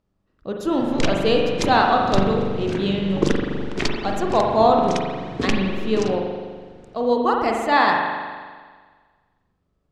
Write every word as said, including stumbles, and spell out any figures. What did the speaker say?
Otumfu Osei Tutu a Otodo ebien no. Ote kokoo do ahemfie wo. Owo gwa kese a